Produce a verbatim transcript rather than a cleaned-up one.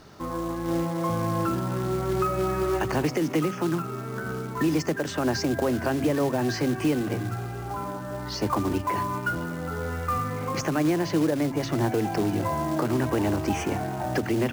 A través del teléfono, miles de personas se encuentran, dialogan, se entienden, se comunican. Esta mañana seguramente ha sonado el tuyo, con una buena noticia. Tu primer